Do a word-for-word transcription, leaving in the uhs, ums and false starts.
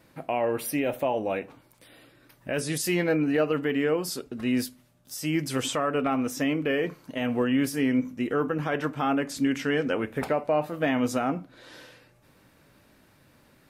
our C F L light. As you've seen in the other videos, these seeds were started on the same day, and we're using the Urban Hydroponics nutrient that we pick up off of Amazon.